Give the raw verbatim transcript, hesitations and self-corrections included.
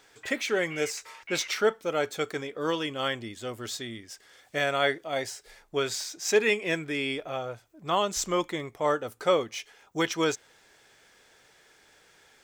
Picturing this this trip that I took in the early nineties overseas, and I, I was sitting in the uh, non-smoking part of coach, which was